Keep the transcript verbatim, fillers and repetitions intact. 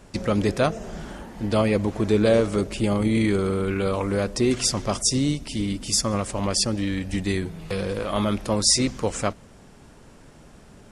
Diplôme d'État. Dedans, il y a beaucoup d'élèves qui ont eu euh, leur l'E A T, qui sont partis, qui, qui sont dans la formation du, du D E. Euh, en même temps aussi, pour faire